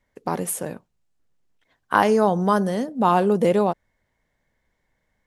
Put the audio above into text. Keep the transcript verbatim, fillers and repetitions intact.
말했어요. 아이와 엄마는 마을로 내려왔